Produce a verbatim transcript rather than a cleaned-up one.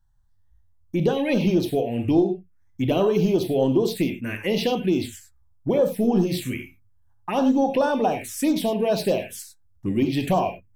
Idanre Hills for Ondo. Idanre Hills for Ondo State na ancient place where full history, and you go climb like six hundred steps to reach the top.